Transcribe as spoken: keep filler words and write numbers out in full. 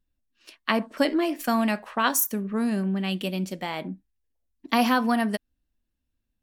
I put my phone across the room when I get into bed. I have one of the